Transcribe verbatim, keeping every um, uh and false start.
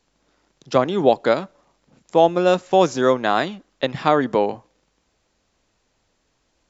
Johnnie Walker Formula four zero nine and Haribo